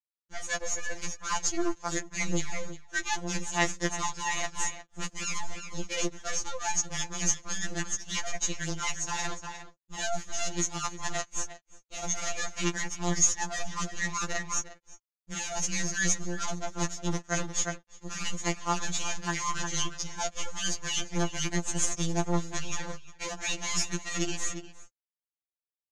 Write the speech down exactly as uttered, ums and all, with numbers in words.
Subscribe to Pleasant Radio. Forget websites that all diets. With the ethically made personalized menus for the best energy lifestyle. No food is off limits. Enjoy your favorites while discovering healthier habits. Now users can love a flexible approach, applying psychology and biology to help you lose weight in a way that's sustainable for you. And right now for foodies.